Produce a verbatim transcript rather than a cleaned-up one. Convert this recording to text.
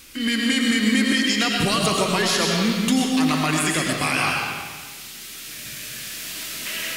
Mimi mimi inapoanza kwa maisha mtu anamalizika vibaya.